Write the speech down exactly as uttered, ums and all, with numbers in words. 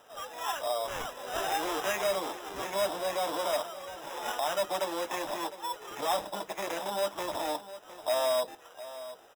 ఉదయ్ గారు శ్రీనివాస్ ఉదయ్ గారు కూడా ఆయన కూడా ఓటేసి గ్లాస్ గుర్తుకి రెండు ఓట్లు వేసి